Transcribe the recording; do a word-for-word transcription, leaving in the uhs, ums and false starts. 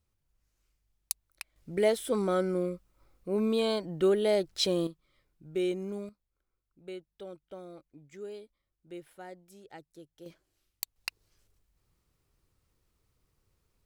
Blessumanu, umie, dolo, tien, benu, betonton, djoue, befadi, akeke.